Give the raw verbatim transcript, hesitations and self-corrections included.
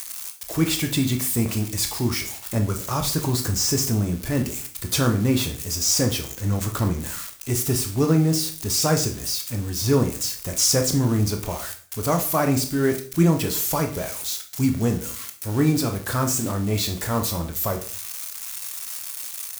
Quick strategic thinking is crucial, and with obstacles consistently impending, determination is essential in overcoming them. It's this willingness, decisiveness, and resilience that sets Marines apart. With our fighting spirit, we don't just fight battles, we win them. Marines are the constant our nation counts on to fight.